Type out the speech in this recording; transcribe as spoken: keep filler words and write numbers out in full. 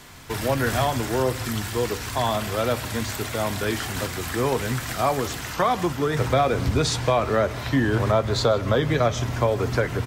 I was wondering how in the world can you build a pond right up against the foundation of the building. I was probably about in this spot right here when I decided maybe I should call the technical